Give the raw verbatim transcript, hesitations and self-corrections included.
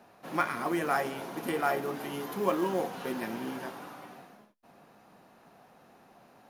มหาวิทยาลัยวิทยาลัยดนตรีทั่วโลกเป็นอย่างนี้ครับ